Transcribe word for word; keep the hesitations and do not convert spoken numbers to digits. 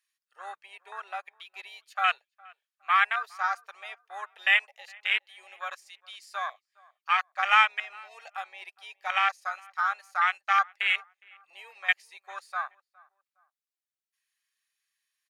रोबिडो लग डिग्री छल। मानव शास्त्र में पोर्टलैंड स्टेट यूनिवर्सिटी सँ आ कला में मूल अमेरिकी कला संस्थान सांता फे न्यू मैक्सिको सँ।